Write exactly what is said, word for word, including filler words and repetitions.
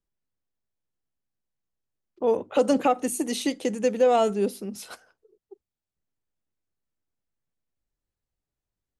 O kadın kaprisi dişi kedide bile var diyorsunuz.